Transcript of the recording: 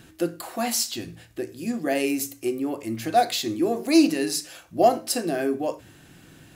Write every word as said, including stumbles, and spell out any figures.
the question that you raised in your introduction. Your readers want to know what